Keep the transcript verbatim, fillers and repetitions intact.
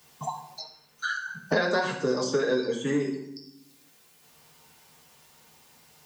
هي تحت اصل في